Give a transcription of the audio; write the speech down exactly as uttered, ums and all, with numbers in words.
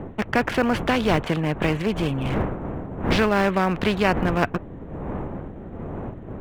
как самостоятельное произведение. Желаю вам приятного